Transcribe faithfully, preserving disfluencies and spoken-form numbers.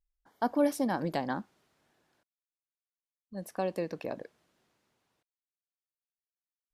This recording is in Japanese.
あ、これしな、みたいな。疲れてる時ある。